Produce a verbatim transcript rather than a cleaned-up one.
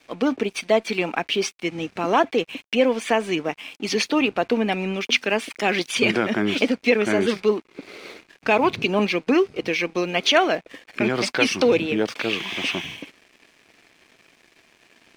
был председателем общественной палаты первого созыва. Из истории потом вы нам немножечко расскажете. Да, конечно. Этот первый конечно. созыв был короткий, но он же был, это же было начало я расскажу, истории. Я расскажу, хорошо.